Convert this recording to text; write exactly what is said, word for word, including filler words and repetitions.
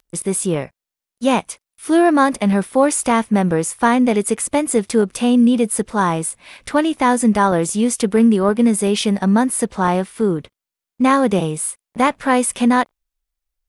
this year. Yet, Fleurimont and her four staff members find that it's expensive to obtain needed supplies. twenty thousand dollars used to bring the organization a month's supply of food. Nowadays, that price cannot